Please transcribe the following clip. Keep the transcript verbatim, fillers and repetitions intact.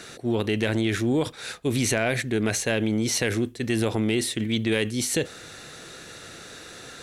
Au cours des derniers jours, au visage de Mahsa Amini s'ajoute désormais celui de Hadis.